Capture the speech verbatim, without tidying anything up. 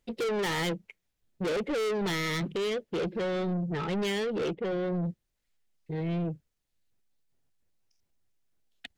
nói chung là dễ thương mà, Kiết dễ thương, nỗi nhớ dễ thương. Đây.